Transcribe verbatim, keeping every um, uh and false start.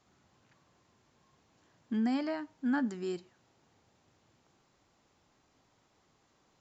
неля на дверь